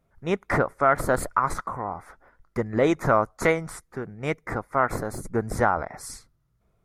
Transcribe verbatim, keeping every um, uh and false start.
Nitke versus Ashcroft, then later changed to Nitke versus Gonzalez.